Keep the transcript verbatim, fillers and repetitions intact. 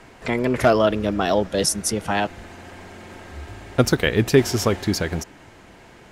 Okay, I'm gonna try loading in my old base and see if I have... That's okay, it takes us like two seconds.